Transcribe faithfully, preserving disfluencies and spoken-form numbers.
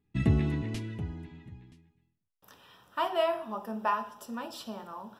Hi there, welcome back to my channel.